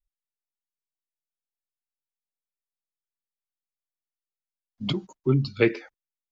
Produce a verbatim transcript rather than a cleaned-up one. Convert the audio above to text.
Duck und weg!